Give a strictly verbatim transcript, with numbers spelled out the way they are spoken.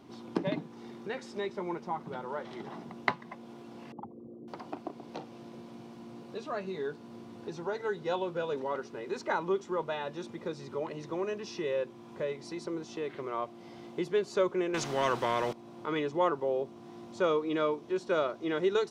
Okay? Next snakes I want to talk about are right here. This right here is a regular yellow belly water snake. This guy looks real bad just because he's going he's going into shed. Okay, you can see some of the shed coming off. He's been soaking in his water bottle. I mean his water bowl. So, you know, just uh, you know, he looks